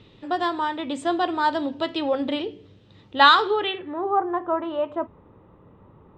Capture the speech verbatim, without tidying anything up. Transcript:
ஒன்பதாம் ஆண்டு டிசம்பர் மாதம் முப்பத்தி ஒன்றில் லாகூரில் மூவர்ண கொடி ஏற்ற